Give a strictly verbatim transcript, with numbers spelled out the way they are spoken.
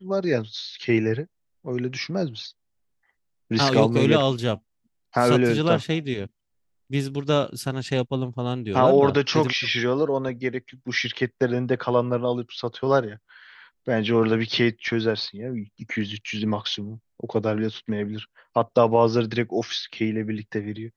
var yani keyleri. Öyle düşünmez misin? Ha Risk yok, almaya öyle gerek. alacağım. Ha öyle öyle Satıcılar tamam. şey diyor. Biz burada sana şey yapalım falan Ha diyorlar da. orada çok Dedim yok. şişiriyorlar. Ona gerek yok. Bu şirketlerin de kalanlarını alıp satıyorlar ya. Bence orada bir key çözersin ya. iki yüz üç yüzü maksimum. O kadar bile tutmayabilir. Hatta bazıları direkt ofis key ile birlikte veriyor.